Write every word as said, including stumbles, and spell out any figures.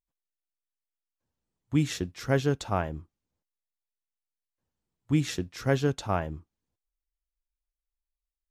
We should treasure time. We should treasure time.